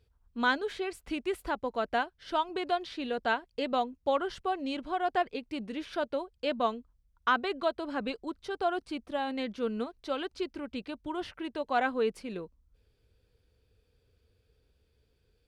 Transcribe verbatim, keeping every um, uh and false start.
মানুষের স্থিতিস্থাপকতা, সংবেদনশীলতা এবং পরস্পর নির্ভরতার একটি দৃশ্যত এবং আবেগগতভাবে উচ্চতর চিত্রায়নের জন্য চলচ্চিত্রটিকে পুরস্কৃত করা হয়েছিল।